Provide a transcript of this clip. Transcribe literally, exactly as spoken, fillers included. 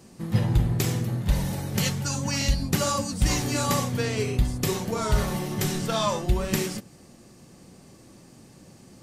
If the wind blows in your face, the world is always